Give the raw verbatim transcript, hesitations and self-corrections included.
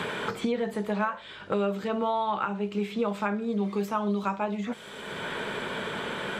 tir, et cetera. Euh, vraiment avec les filles en famille, donc ça on n'aura pas du tout.